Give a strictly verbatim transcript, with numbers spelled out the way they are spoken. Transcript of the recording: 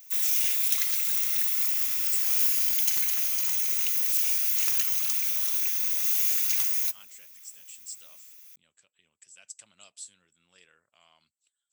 that's why I'm willing, I'm, I'm willing to give him some leeway now. I don't know whenever it comes time for the contract extension stuff, you know, you know, because that's coming up sooner than later. Um,